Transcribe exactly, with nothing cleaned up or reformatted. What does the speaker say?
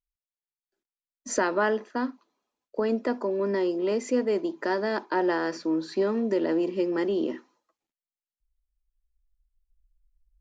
Zabalza cuenta con una iglesia dedicada a la Asunción de la Virgen María.